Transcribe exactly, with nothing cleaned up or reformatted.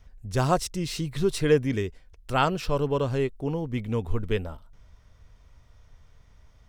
জাহাজটি শীঘ্র ছেড়ে দিলে ত্রাণ সরবরাহে কোনও বিঘ্ন ঘটবে না।